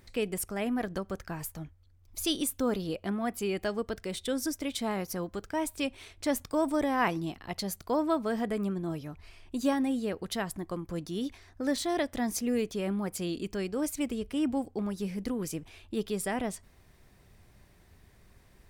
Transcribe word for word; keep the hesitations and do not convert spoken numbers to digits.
Дисклеймер до подкасту. Всі історії, емоції та випадки, що зустрічаються у подкасті, частково реальні, а частково вигадані мною. Я не є учасником подій, лише ретранслюю ті емоції і той досвід, який був у моїх друзів, які зараз